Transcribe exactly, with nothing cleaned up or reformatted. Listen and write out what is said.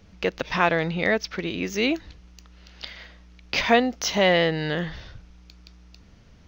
get the pattern here. It's pretty easy. Könnten.